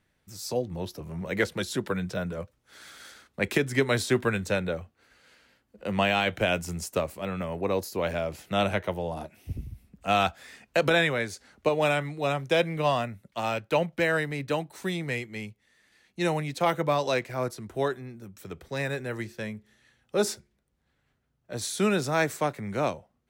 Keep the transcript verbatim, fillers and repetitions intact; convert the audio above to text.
sold most of them. I guess my Super Nintendo. My kids get my Super Nintendo and my iPads and stuff. I don't know. What else do I have? Not a heck of a lot. Uh, but anyways, but when I'm when I'm dead and gone, uh, don't bury me. Don't cremate me. You know, when you talk about like how it's important for the planet and everything, listen, as soon as I fucking go,